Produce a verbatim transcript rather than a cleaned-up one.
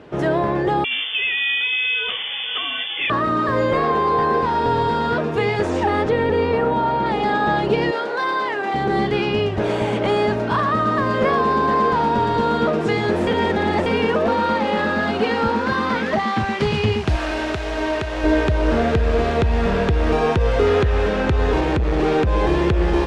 Don't know. Love is tragedy. Why are you my remedy? If our love is insanity, why are you my parody?